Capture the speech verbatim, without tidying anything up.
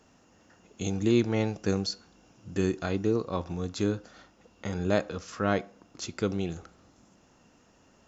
In layman's terms, the idea of merger enlisted a fried chicken meal.